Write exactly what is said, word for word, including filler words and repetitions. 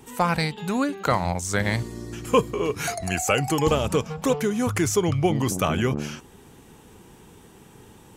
fare due cose. Oh, oh, mi sento onorato, proprio io che sono un buon gustaio.